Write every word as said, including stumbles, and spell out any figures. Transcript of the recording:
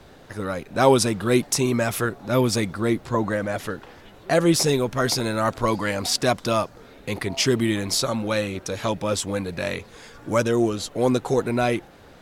Right. That was a great team effort. That was a great program effort. Every single person in our program stepped up and contributed in some way to help us win today. Whether it was on the court tonight,